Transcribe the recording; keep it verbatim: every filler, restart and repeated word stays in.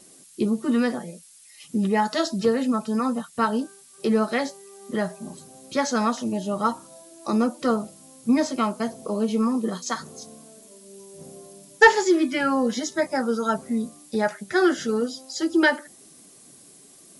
et beaucoup de matériel. Les libérateurs se dirigent maintenant vers Paris et le reste de la France. Pierre Savin s'engagera en octobre mille neuf cent quarante-quatre au régiment de la Sarthe. Ça fait cette vidéo, j'espère qu'elle vous aura plu et appris plein de choses, ce qui m'a plu.